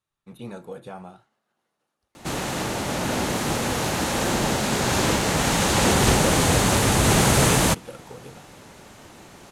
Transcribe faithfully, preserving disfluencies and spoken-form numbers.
邻近的国家吗？德国对吧？